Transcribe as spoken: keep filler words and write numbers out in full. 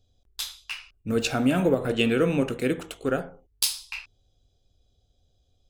nokihamya ngu bakagendera omu motoka erikutukura